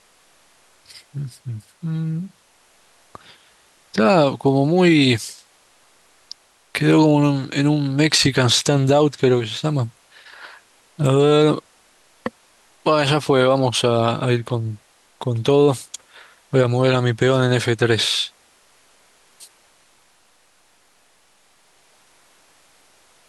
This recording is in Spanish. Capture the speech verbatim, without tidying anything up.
Mm, Está como muy. Quedó como en un, en un Mexican Standout, creo que se llama. A ver. Bueno, ya fue, vamos a, a ir con, con todo. Voy a mover a mi peón en F tres.